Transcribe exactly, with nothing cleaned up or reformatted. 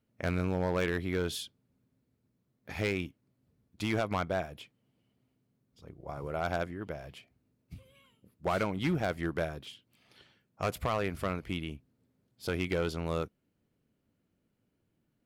And then a little while later, he goes, hey, do you have my badge? It's like, why would I have your badge? Why don't you have your badge? Oh, it's probably in front of the P D. So he goes and looks.